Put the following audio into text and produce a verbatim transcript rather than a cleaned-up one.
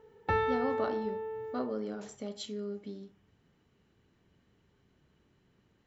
Yeah, what about you? What will your statue be?